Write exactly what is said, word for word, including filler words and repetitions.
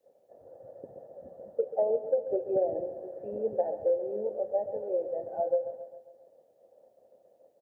They also began to feel that they knew a better way than others.